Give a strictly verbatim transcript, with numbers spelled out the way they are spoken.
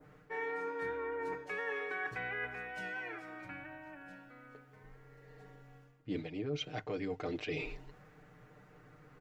Bienvenidos a Código Country.